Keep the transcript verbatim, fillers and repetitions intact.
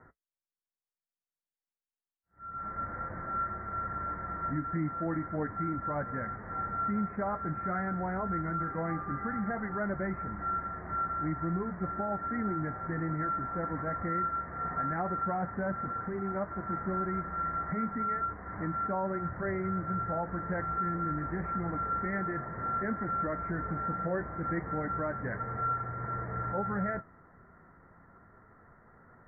U P forty fourteen project. Steam shop in Cheyenne, Wyoming undergoing some pretty heavy renovations. We've removed the false ceiling that's been in here for several decades, and now the process of cleaning up the facility, painting it, installing frames and fall protection and additional expanded infrastructure to support the Big Boy project. Overhead